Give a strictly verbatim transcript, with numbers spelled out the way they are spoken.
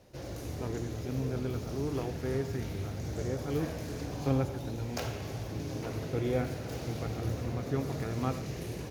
La Organización Mundial de la Salud, la O P S y la Secretaría de Salud son las que tenemos la victoria en cuanto a la información, porque además